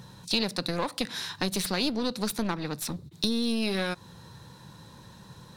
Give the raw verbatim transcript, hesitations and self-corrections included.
теле, в татуировке, эти слои будут восстанавливаться. И